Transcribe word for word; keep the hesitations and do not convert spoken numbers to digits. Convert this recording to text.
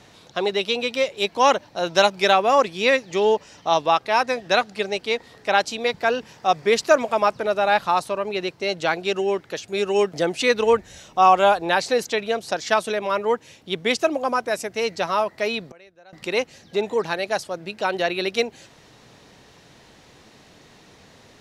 हम ये देखेंगे कि एक और दरख्त गिरा हुआ है और ये जो वाक़यात हैं दरख्त गिरने के कराची में कल बेशतर मुकामात पर नज़र आए। ख़ास तौर पर हम ये देखते हैं Jahangir road, Kashmir road, Jamshed road और नेशनल स्टेडियम, सरशाह सुलेमान रोड, ये बेशतर मुकामात ऐसे थे जहाँ कई बड़े दरख्त गिरे जिनको उठाने का इस वक्त भी काम जारी है। लेकिन